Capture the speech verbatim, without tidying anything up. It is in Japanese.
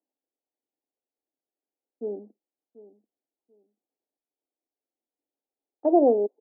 うん。うん。うん。あるのに